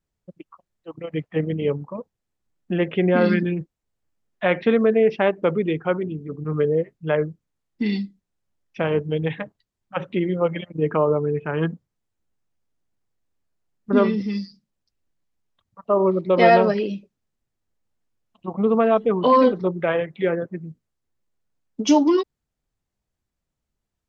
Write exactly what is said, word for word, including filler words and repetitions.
जुगनू दिखते भी नहीं हमको। लेकिन यार हम्म। मैंने एक्चुअली मैंने शायद कभी देखा भी नहीं जुगनू मैंने लाइव। हम्म। शायद मैंने बस टीवी वगैरह में देखा होगा मैंने शायद। हम्म। मतलब हम्म। पता वो मतलब है यार ना। वही। जुगनू तुम्हारे यहाँ पे होती थी और मतलब डायरेक्टली आ जाती थी। जुगनू